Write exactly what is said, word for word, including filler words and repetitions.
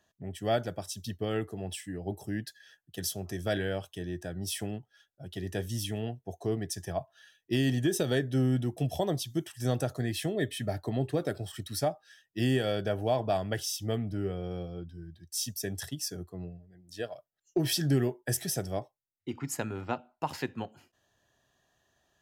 Donc, tu vois, de la partie people, comment tu recrutes, quelles sont tes valeurs, quelle est ta mission, euh, quelle est ta vision pour Com, et cetera. Et l'idée, ça va être de, de comprendre un petit peu toutes les interconnexions et puis bah, comment toi, tu as construit tout ça et euh, d'avoir bah, un maximum de, euh, de, de tips and tricks, euh, comme on aime dire, au fil de l'eau. Est-ce que ça te va ? Écoute, ça me va parfaitement.